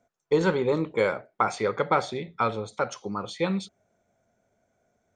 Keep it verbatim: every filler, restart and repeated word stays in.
És evident que, passi el que passi, els estats comerciants